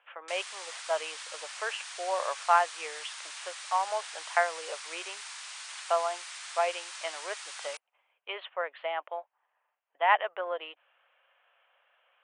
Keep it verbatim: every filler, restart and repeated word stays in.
for making the studies of the first four or five years consist almost entirely of reading, spelling, writing, and arithmetic is, for example, that ability